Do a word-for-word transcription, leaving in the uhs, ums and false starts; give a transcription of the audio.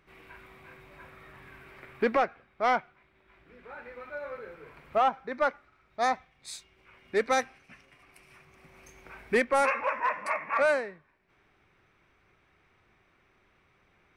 दीपक हाँ हाँ दीपक हाँ दीपक दीपक हे